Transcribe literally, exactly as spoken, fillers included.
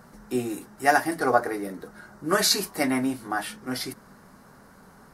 y ya la gente lo va creyendo. No existen enigmas, no existen